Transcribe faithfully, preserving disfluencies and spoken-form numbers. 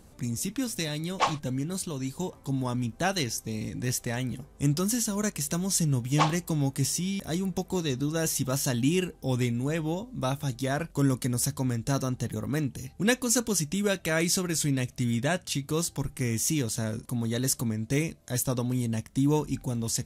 principios de año y también nos lo dijo como a mitades de, de este año. Entonces ahora que estamos en noviembre, como que sí hay un poco de dudas si va a salir o de nuevo va a fallar con lo que nos ha comentado anteriormente. Una cosa positiva que hay sobre su inactividad, chicos, porque sí, o sea, como ya les comenté, ha estado muy inactivo y cuando se